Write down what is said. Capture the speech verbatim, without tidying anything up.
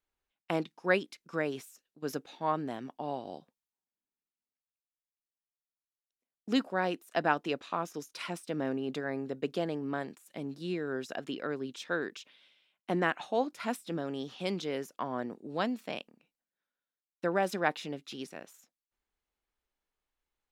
and great grace was upon them all. Luke writes about the apostles' testimony during the beginning months and years of the early church, and that whole testimony hinges on one thing: the resurrection of Jesus.